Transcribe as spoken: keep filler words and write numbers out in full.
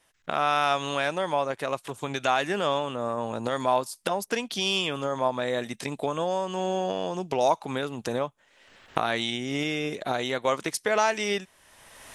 Ah, não é normal daquela profundidade, não, não. É normal dar uns trinquinhos, normal, mas ali trincou no, no, no bloco mesmo, entendeu? Aí, aí agora vou ter que esperar ali.